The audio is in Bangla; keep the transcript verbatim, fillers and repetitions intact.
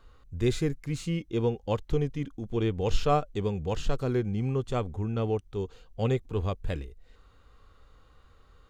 দেশের কৃষি এবং অর্থনীতির উপরে বর্ষা এবং বর্ষাকালের নিম্নচাপ ঘূর্ণাবর্ত অনেক প্রভাব ফেলে